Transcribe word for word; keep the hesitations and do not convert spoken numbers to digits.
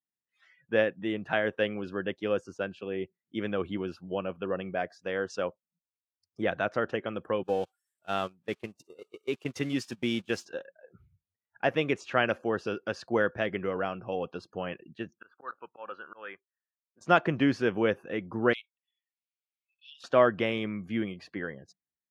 that the entire thing was ridiculous, essentially, even though he was one of the running backs there. So, yeah, that's our take on the Pro Bowl. Um, they can, it continues to be just, uh, I think it's trying to force a, a square peg into a round hole at this point. Just the sport of football doesn't really, it's not conducive with a great star game viewing experience.